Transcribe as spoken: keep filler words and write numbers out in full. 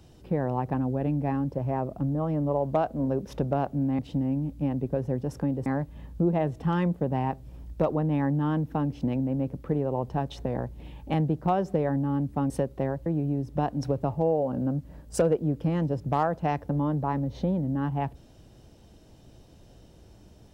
care, like on a wedding gown, to have a million little button loops to button mentioning, and because they're just going to, who has time for that? But when they are non-functioning, they make a pretty little touch there. And because they are non-functioning, sit there, you use buttons with a hole in them so that you can just bar tack them on by machine and not have to